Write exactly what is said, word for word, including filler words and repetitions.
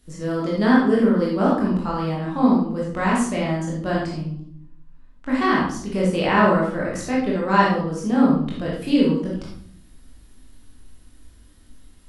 Ville did not literally welcome Pollyanna home with brass bands and bunting. Perhaps because the hour of her expected arrival was known to but few of the